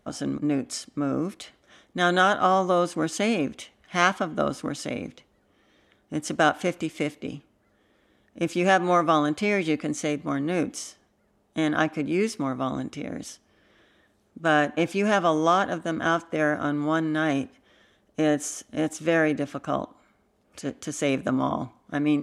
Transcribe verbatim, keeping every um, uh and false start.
thousand newts moved. Now, not all those were saved. Half of those were saved. It's about fifty-fifty. If you have more volunteers, you can save more newts. And I could use more volunteers. But if you have a lot of them out there on one night, it's it's very difficult to, to save them all. I mean,